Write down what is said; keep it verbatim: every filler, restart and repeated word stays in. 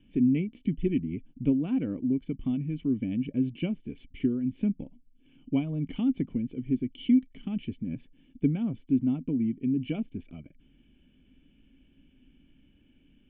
innate stupidity, the latter looks upon his revenge as justice, pure and simple, while in consequence of his acute consciousness, the mouse does not believe in the justice of it.